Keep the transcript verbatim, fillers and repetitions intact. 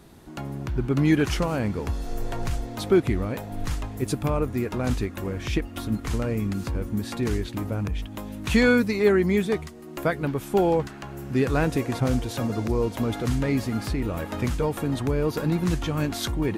The Bermuda Triangle. Spooky, right? It's a part of the Atlantic where ships and planes have mysteriously vanished. Cue the eerie music. Fact number four, the Atlantic is home to some of the world's most amazing sea life. Think dolphins, whales, and even the giant squid.